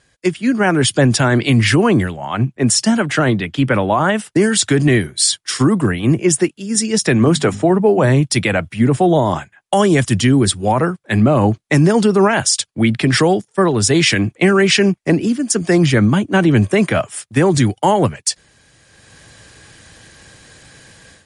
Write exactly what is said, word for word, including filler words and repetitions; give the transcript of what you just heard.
If you'd rather spend time enjoying your lawn instead of trying to keep it alive, there's good news. TruGreen is the easiest and most affordable way to get a beautiful lawn. All you have to do is water and mow, and they'll do the rest. Weed control, fertilization, aeration, and even some things you might not even think of. They'll do all of it.